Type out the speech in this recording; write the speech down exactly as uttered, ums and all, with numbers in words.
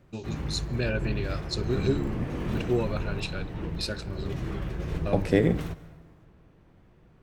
Mehr oder weniger. So hö hö mit hoher Wahrscheinlichkeit. Ich sag's mal so. Ähm Okay.